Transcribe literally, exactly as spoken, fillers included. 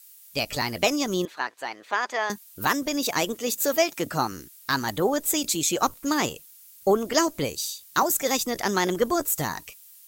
Der kleine Benjamin fragt seinen Vater, wann bin ich eigentlich zur Welt gekommen? Amadoe Cici opt Mai. Unglaublich, ausgerechnet an meinem Geburtstag.